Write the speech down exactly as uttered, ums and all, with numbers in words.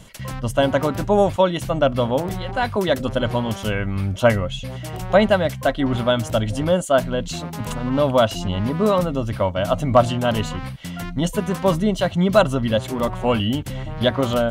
Dostałem taką typową folię standardową, nie taką jak do telefonu czy czegoś. Pamiętam jak takiej używałem w starych Dimensach, lecz no właśnie, nie były one dotykowe, a tym bardziej na rysik. Niestety po zdjęciach nie bardzo widać urok folii, jako że